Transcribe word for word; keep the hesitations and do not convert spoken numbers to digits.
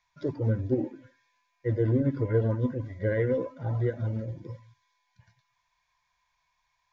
È come Bull, ed è l'unico vero amico che Gravel abbia al mondo.